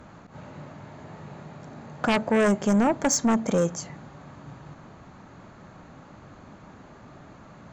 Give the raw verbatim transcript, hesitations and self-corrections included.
Какое кино посмотреть?